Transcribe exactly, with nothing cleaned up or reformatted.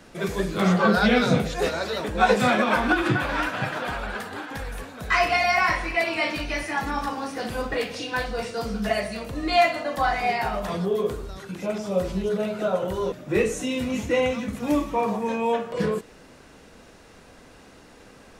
Aí galera, fica ligadinho que essa é a nova música do meu pretinho mais gostoso do Brasil, Medo do Borel. Amor, ficar sozinho dá calor. Vê se me entende, por favor.